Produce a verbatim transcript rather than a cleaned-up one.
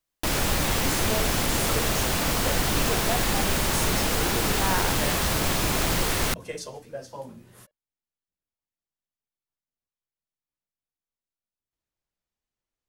Okay, so I hope you guys follow me.